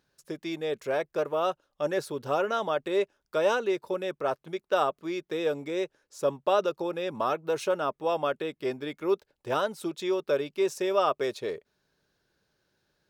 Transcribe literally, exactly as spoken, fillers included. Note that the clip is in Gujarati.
સ્થિતિને ટ્રેક કરવા અને સુધારણા માટે કયા લેખોને પ્રાથમિકતા આપવી તે અંગે સંપાદકોને માર્ગદર્શન આપવા માટે કેન્દ્રીકૃત ધ્યાનસૂચીઓ તરીકે સેવા આપે છે.